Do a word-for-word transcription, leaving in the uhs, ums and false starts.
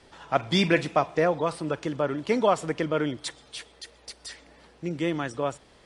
A Bíblia de papel, gostam daquele barulho. Quem gosta daquele barulho? Ninguém mais gosta.